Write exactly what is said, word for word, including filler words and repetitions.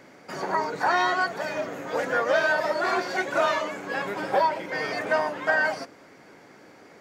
When the revolution comes, there won't be no mercy.